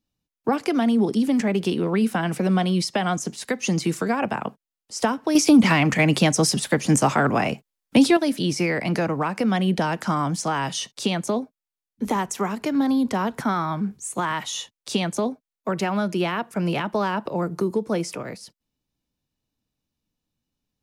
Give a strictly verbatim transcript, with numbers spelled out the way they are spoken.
Rocket Money will even try to get you a refund for the money you spent on subscriptions you forgot about. Stop wasting time trying to cancel subscriptions the hard way. Make your life easier and go to rocketmoney.com slash cancel. That's rocketmoney.com slash cancel or download the app from the Apple app or Google Play stores.